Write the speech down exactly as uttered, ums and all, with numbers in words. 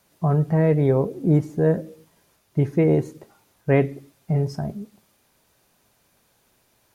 Ontario is a defaced red ensign.